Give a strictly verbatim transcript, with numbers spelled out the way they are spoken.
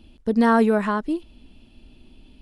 But now you're happy?